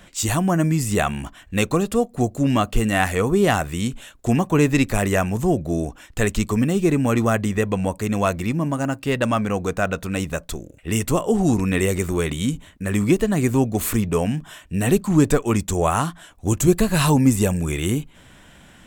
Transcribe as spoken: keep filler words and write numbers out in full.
cihamwe na museum na ikoretwo kuo kuma Kenya yaheo wiyathi kuma kuri thirikari ya muthungu tariki ikumi na igiri mweri wa Dithemba mwaka-ini wa ngiri ĩmwe magana kenda ma mĩrongo ĩtandatũ na ithatu. Ritwa Uhuru nĩ rĩa Gĩthweri na riugĩte na Gĩthũngũ freedom na rĩkuĩte ũritũ wa gũtuĩkaga hau museum ĩrĩ